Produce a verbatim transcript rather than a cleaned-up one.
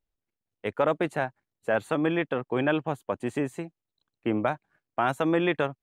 एकर पिछा चार सौ मिलीलीटर क्विनालफस पच्चीस इसी किंबा पाँच सौ मिलीलीटर